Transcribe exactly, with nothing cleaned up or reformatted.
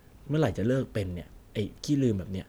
เมื่อไหร่จะเลิกเป็นเนี่ยไอ้ขี้ลืมแบบเนี้ย